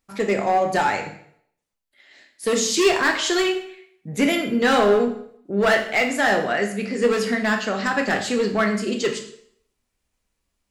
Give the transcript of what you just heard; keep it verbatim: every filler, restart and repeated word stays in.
after they all died. So she actually didn't know what exile was because it was her natural habitat. She was born into Egypt.